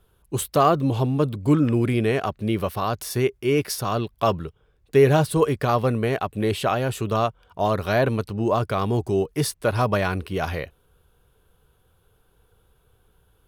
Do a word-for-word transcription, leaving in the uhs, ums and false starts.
استاد محمد گل نوری نے اپنی وفات سے ایک سال قبل تیرہ سو اکاون میں اپنے شائع شدہ اور غیر مطبوعہ کاموں کو اس طرح بیان کیا ہے۔